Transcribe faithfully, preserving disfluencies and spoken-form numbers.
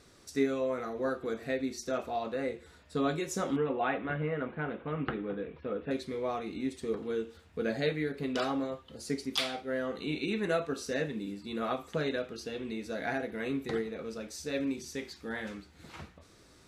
steel and I work with heavy stuff all day. So I get something real light in my hand, I'm kind of clumsy with it. So it takes me a while to get used to it. With with a heavier kendama, a sixty-five ground, e even upper seventies. You know, I've played upper seventies. Like I had a grain theory that was like seventy-six grams.